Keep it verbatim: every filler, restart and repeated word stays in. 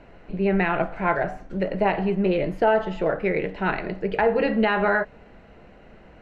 the amount of progress th- that he's made in such a short period of time. It's like I would have never